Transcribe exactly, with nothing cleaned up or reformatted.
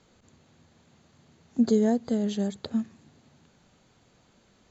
девятая жертва